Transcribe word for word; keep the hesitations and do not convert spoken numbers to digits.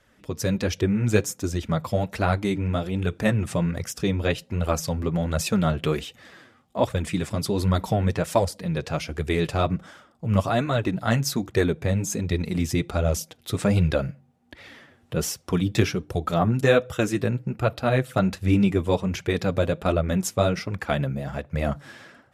Prozent der Stimmen setzte sich Macron klar gegen Marine Le Pen vom extrem rechten Rassemblement National durch. Auch wenn viele Franzosen Macron mit der Faust in der Tasche gewählt haben, um noch einmal den Einzug der Le Pens in den Élysée-Palast zu verhindern. Das politische Programm der Präsidentenpartei fand wenige Wochen später bei der Parlamentswahl schon keine Mehrheit mehr.